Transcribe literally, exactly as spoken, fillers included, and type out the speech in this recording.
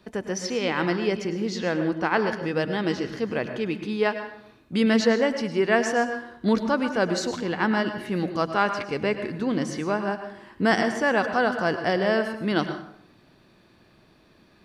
تسريع عملية الهجرة المتعلق ببرنامج الخبرة الكيبيكية بمجالات دراسة مرتبطة بسوق العمل في مقاطعة كيبيك دون سواها، ما أثار قلق الآلاف من